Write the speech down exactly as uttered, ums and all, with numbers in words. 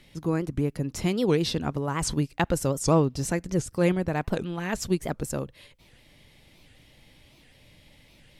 is going to be a continuation of last week's episode. So just like the disclaimer that I put in last week's episode,